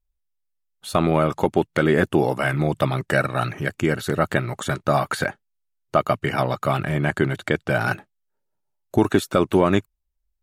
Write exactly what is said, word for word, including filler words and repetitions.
Samuel koputteli etuoveen muutaman kerran ja kiersi rakennuksen taakse. Takapihallakaan ei näkynyt ketään. Kurkisteltuaan